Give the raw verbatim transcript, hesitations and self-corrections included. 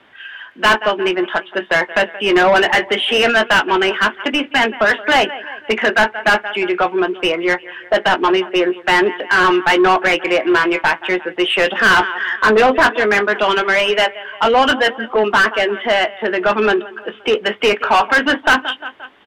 that doesn't even touch the surface, you know, and it's a shame that that money has to be spent firstly, because that's that's due to government failure, that that money is being spent um, by not regulating manufacturers as they should have. And we also have to remember, Donna Marie, that a lot of this is going back into to the government, state, the state coffers as such.